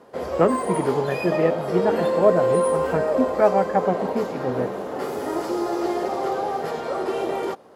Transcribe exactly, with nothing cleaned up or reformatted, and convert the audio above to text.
Sonstige Dokumente werden je nach Erfordernis und verfügbarer Kapazität übersetzt.